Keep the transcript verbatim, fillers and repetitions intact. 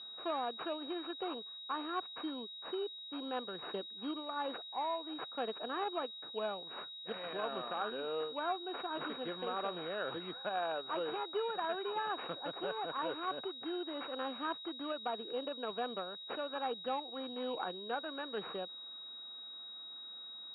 Claude, so here's the thing. I have to keep the membership, utilize all these credits, and I have like twelve. Damn, twelve massages? Dude. twelve massages. You give them out on the air. So you have. So I can't do it. I already asked. I can't. I have to do this, and I have to do it by the end of November so that I don't renew another membership